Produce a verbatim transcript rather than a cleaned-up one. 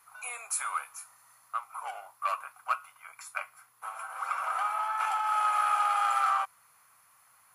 Into it. I'm cold-blooded. What did you expect?